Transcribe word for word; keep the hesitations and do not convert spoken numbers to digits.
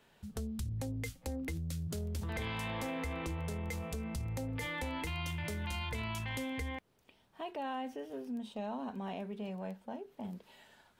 Hi guys, this is Michelle at My Everyday Wife Life, and